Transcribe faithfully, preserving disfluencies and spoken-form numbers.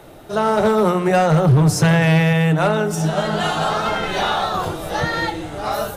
सलाम या हुसैन।